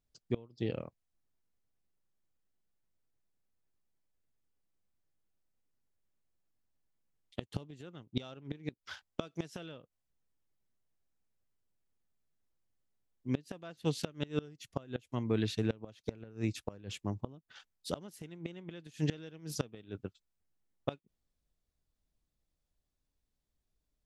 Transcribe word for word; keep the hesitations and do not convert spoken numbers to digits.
Yordu ya. E tabii canım. Yarın bir gün. Bak mesela mesela ben sosyal medyada hiç paylaşmam böyle şeyler. Başka yerlerde de hiç paylaşmam falan. Ama senin benim bile düşüncelerimiz de bellidir. Bak